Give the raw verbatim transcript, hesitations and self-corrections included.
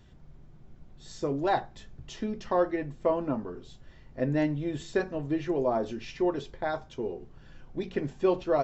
Select two targeted phone numbers and then use Sentinel Visualizer's shortest path tool. We can filter out